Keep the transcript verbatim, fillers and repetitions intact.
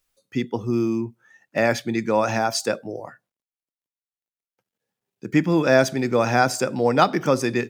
people who ask me to go a half step more. The people who ask me to go a half step more, not because they did,